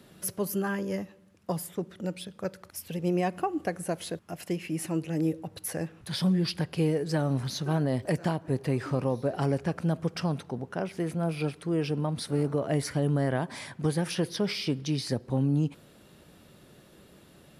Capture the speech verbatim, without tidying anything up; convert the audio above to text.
Spoznaje osób na przykład, z którymi miała kontakt zawsze, a w tej chwili są dla niej obce. To są już takie zaawansowane etapy tej choroby, ale tak na początku, bo każdy z nas żartuje, że mam swojego Alzheimera, bo zawsze coś się gdzieś zapomni.